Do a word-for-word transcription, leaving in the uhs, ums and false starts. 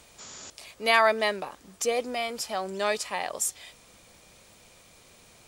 Now remember, dead men tell no tales.